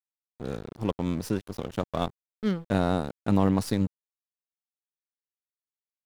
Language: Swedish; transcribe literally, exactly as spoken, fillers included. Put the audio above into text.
uh, hålla på med musik och så, köpa mm. uh, enorma synt